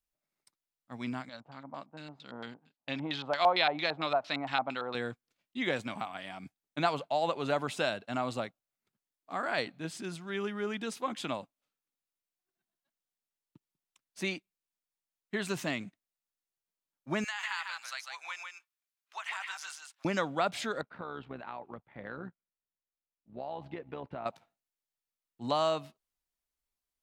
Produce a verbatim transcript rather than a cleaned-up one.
Are we not going to talk about this? Or and he's just like, oh yeah, you guys know that thing that happened earlier. You guys know how I am. And that was all that was ever said. And I was like, all right, this is really, really dysfunctional. See, here's the thing. When that happens, like when, when what happens is, is when a rupture occurs without repair, walls get built up, love